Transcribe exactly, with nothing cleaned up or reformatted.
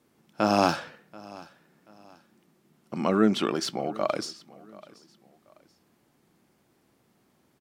Uh, uh, uh, my room's really small, guys.